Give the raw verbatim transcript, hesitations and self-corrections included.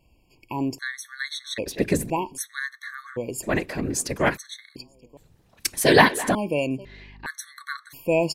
and those relationships, because that's where the power is when it comes to gratitude. So let's dive in and talk about the first